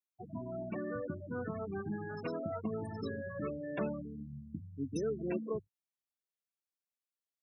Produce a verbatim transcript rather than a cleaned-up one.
Deus me